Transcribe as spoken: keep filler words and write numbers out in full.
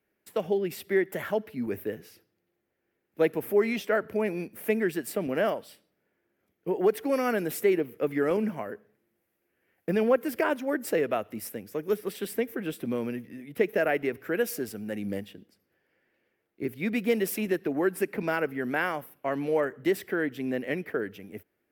Ask the Holy Spirit to help you with this. Like before you start pointing fingers at someone else, what's going on in the state of, of your own heart? And then what does God's word say about these things? Like let's, let's just think for just a moment. You take that idea of criticism that he mentions. If you begin to see that the words that come out of your mouth are more discouraging than encouraging, if